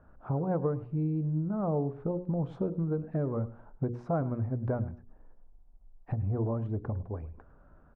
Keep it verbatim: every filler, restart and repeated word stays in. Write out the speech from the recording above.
However, he now felt more certain than ever that Simon had done it, and he lodged a complaint.